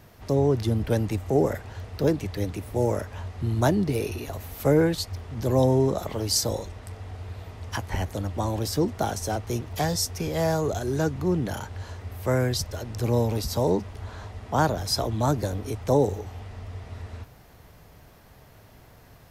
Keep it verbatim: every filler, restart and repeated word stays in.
to June twenty-fourth, twenty twenty-four, Monday, first draw result. At heto na po ang resulta sa ating S T L Laguna first draw result para sa umagang ito.